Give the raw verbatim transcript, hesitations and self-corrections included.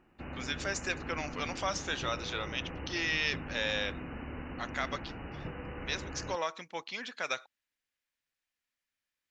Inclusive faz tempo que eu não, eu não faço feijoada geralmente, porque é, acaba que, mesmo que se coloque um pouquinho de cada